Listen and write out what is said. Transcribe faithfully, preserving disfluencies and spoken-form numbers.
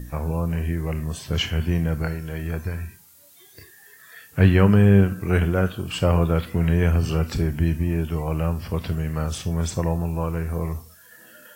اخوانه و المستشهدین بین یدیه. ایام رحلت و شهادتگونه حضرت بی بی دو عالم فاطمه معصومه سلام الله علیها رو